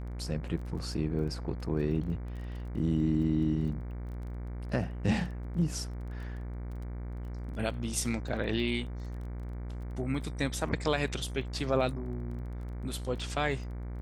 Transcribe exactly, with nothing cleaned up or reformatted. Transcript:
sempre possível eu escuto ele. E é, é isso. Brabíssimo, cara. Ele, por muito tempo, sabe aquela retrospectiva lá do, do Spotify?